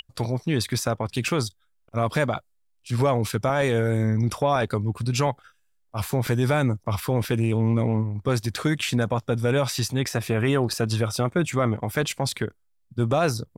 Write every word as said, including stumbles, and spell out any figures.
ton contenu, est-ce que ça apporte quelque chose? Alors après, bah, tu vois, on fait pareil, euh, nous trois, et comme beaucoup d'autres gens. Parfois, on fait des vannes, parfois, on fait des, on, on poste des trucs qui n'apportent pas de valeur, si ce n'est que ça fait rire ou que ça divertit un peu, tu vois. Mais en fait, je pense que de base,